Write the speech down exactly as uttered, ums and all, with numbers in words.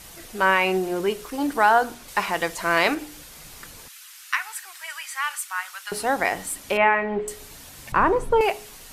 my newly cleaned rug ahead of time. I was completely satisfied with the service, and honestly,